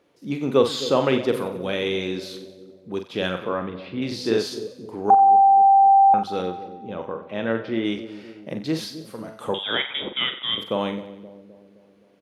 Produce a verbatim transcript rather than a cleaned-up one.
You can go so many different ways with Jennifer. I mean, she's just great in terms of, you know, her energy and just from a corporate going